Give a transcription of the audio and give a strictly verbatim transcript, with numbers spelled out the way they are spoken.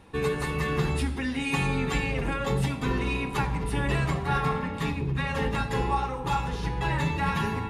To believe it hurt, to believe I can turn it around and keep bailing out the water while the ship went down.